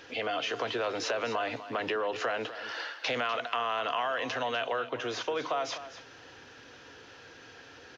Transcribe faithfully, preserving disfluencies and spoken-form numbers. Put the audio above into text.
came out, SharePoint two thousand seven, my, my dear old friend, came out on our internal network, which was fully classified.